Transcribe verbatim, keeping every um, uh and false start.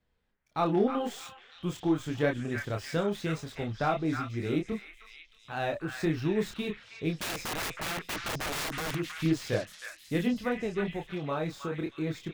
alunos dos cursos de Administração, Ciências Contábeis e Direito, uh, o Sejusc em Justiça. E a gente vai entender um pouquinho mais sobre este